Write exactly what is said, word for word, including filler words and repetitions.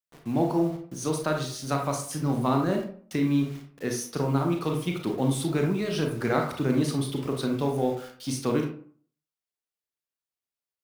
mogą zostać zafascynowane tymi stronami konfliktu. On sugeruje, że w grach, które nie są stuprocentowo historyczne,